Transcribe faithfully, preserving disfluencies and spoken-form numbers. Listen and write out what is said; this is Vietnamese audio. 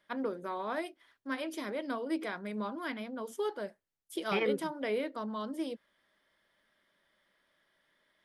Ăn đổi gói. Mà em chả biết nấu gì cả. Mấy món ngoài này em nấu suốt rồi. Chị ở bên em trong đấy có món gì?